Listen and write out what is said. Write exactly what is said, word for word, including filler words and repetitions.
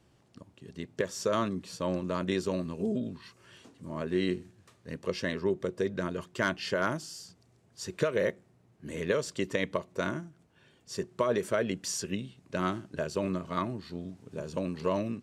Donc, il y a des personnes qui sont dans des zones rouges, qui vont aller, dans les prochains jours, peut-être dans leur camp de chasse. C'est correct. Mais là, ce qui est important, c'est de ne pas aller faire l'épicerie dans la zone orange ou la zone jaune